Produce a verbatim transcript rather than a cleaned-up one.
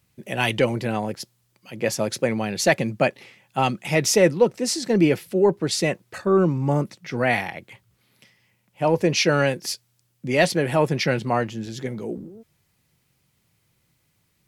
and I don't, and I'll ex- I guess I'll explain why in a second, but um, had said, look, this is going to be a four percent per month drag. Health insurance, the estimate of health insurance margins is going to go